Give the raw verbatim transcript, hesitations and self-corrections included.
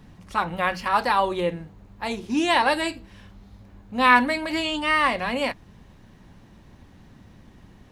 สั่งงานเช้าจะเอาเย็นไอ้เหี้ยแล้วได้งานแม่งไม่ใช่ง่ายๆนะเนี่ย